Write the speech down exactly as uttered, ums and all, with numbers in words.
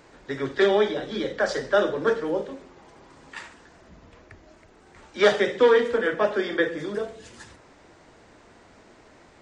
de que usted hoy allí está sentado con nuestro voto y aceptó esto en el pacto de investidura,